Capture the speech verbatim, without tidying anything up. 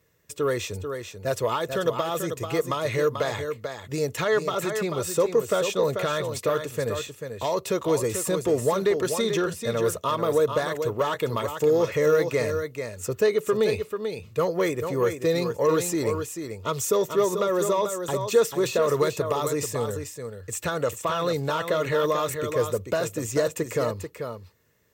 Restoration. That's why I turned to Bosley to get my hair back. The entire Bosley team was so professional and kind from start to finish. All it took was a simple one-day procedure, and I was on my way back to rocking my full hair again. So take it from me. Don't wait if you are thinning or receding. I'm so thrilled with my results, I just wish I would have went to Bosley sooner. It's time to finally knock out hair loss because the best is yet to come.